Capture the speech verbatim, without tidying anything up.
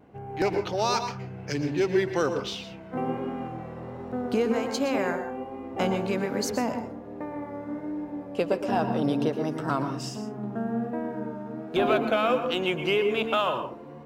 Give a clock, and you give me purpose. Give a chair, and you give me respect. Give a cup, and you give me promise. Give a coat, and you give me home.